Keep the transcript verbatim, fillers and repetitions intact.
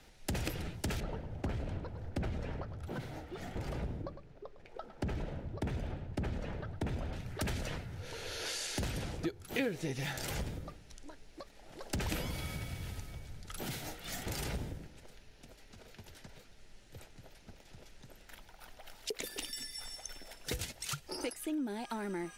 You irritated. Fixing my armor.